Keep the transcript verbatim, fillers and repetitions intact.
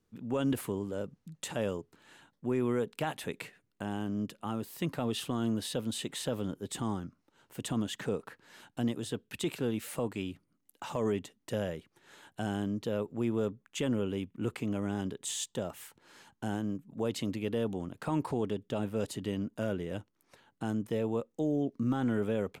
Wonderful uh, tale. We were at Gatwick, and I think I was flying the seven sixty-seven at the time for Thomas Cook, and it was a particularly foggy, horrid day, and uh, we were generally looking around at stuff and waiting to get airborne. A Concorde had diverted in earlier, and there were all manner of aeroplanes